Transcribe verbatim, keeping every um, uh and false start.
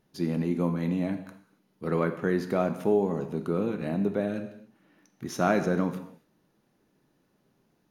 Is he an egomaniac? What do I praise God for? The good and the bad? Besides, I don't